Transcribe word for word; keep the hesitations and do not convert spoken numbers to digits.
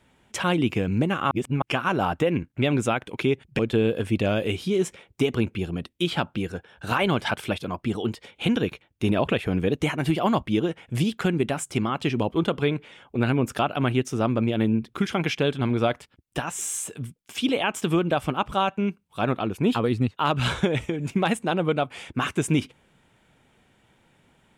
teilige Männerabend-Gala, denn wir haben gesagt, okay, heute wieder hier ist, der bringt Biere mit, ich habe Biere, Reinhold hat vielleicht auch noch Biere und Hendrik, den ihr auch gleich hören werdet, der hat natürlich auch noch Biere. Wie können wir das thematisch überhaupt unterbringen? Und dann haben wir uns gerade einmal hier zusammen bei mir an den Kühlschrank gestellt und haben gesagt, dass viele Ärzte würden davon abraten, Reinhold alles nicht. Aber ich nicht. Aber die meisten anderen würden ab, macht es nicht.